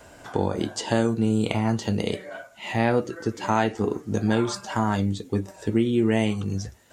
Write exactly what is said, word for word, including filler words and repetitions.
Boy Tony Anthony held the title the most times with three reigns.